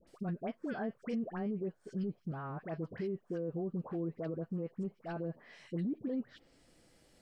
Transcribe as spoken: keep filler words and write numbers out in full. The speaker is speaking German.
man Essen als Kind einiges nicht mag. Also Pilze, Rosenkohl, ich glaube, das sind jetzt nicht gerade Lieblings